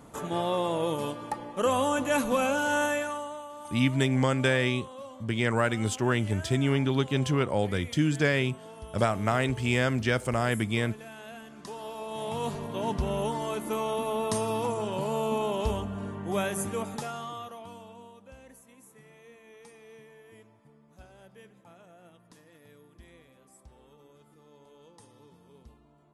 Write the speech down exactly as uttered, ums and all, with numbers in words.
The evening Monday, began writing the story and continuing to look into it all day Tuesday. About nine p.m., Jeff and I began